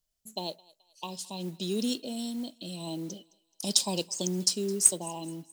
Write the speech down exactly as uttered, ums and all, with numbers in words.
that I find beauty in and I try to cling to so that I'm